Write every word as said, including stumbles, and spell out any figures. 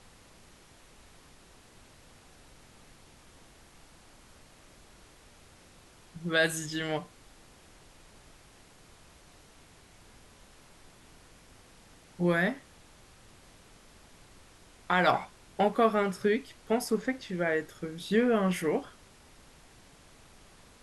Vas-y, dis-moi. Ouais. Alors, encore un truc. Pense au fait que tu vas être vieux un jour.